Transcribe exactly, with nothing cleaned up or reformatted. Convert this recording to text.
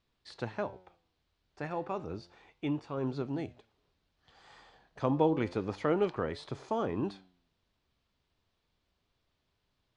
It's to help, to help others in times of need. Come boldly to the throne of grace to find